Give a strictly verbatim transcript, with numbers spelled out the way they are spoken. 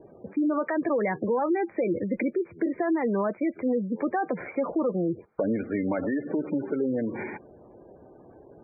эффективного контроля. Главная цель – закрепить персональную ответственность депутатов всех уровней. Они взаимодействуют с населением.